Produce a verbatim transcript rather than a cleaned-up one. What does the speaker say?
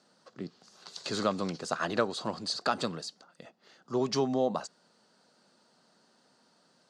우리 기술 감독님께서 아니라고 손을 흔드셔서 깜짝 놀랐습니다. 예. 로조모 맞